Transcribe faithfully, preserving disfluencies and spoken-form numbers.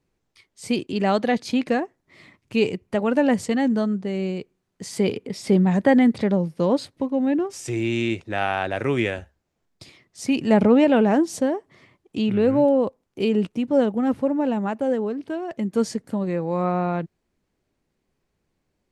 Sí, y la otra chica, que, ¿te acuerdas la escena en donde se, se matan entre los dos, poco menos? Sí, la, la rubia. Sí, la rubia lo lanza y Ujú. luego el tipo de alguna forma la mata de vuelta, entonces como que, guau.